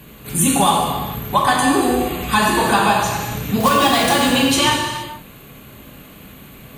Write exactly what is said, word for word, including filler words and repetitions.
ziko hapo. Wakati huu haziko kabati. Mgonjwa anahitaji wheelchair,